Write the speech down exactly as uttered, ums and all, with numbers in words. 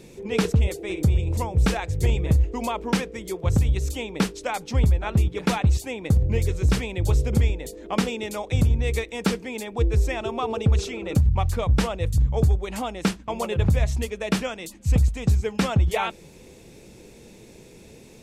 Niggas can't fade me, chrome socks beaming. Through my peripheral, I see you scheming. Stop dreaming, I leave your body steaming. Niggas is fiending, what's the meaning? I'm leaning on any nigga intervening with the sound of my money machining. My cup runneth over with hundreds. I'm one of the best niggas that done it. Six digits and running, y'all.